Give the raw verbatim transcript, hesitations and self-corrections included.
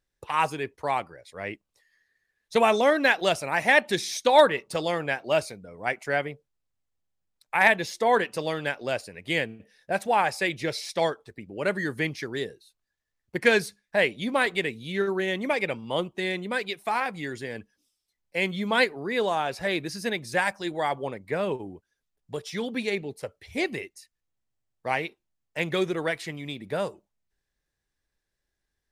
positive progress, right? So I learned that lesson. I had to start it to learn that lesson, though, right, Travi? I had to start it to learn that lesson. Again, that's why I say just start to people, whatever your venture is. Because, hey, you might get a year in, you might get a month in, you might get five years in, and you might realize, hey, this isn't exactly where I want to go, but you'll be able to pivot, right, and go the direction you need to go.